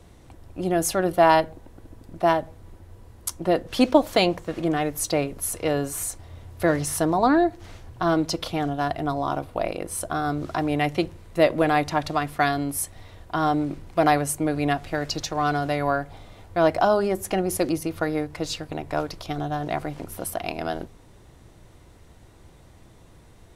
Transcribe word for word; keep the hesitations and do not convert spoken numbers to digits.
you know, sort of that, that, that people think that the United States is very similar um, to Canada in a lot of ways. Um, I mean, I think that when I talk to my friends, um, when I was moving up here to Toronto, they were, they're like, oh, it's going to be so easy for you because you're going to go to Canada and everything's the same. And